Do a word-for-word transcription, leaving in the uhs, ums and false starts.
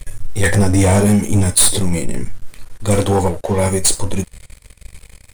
Jak nad jarem i nad strumieniem, gardłował kulawiec pod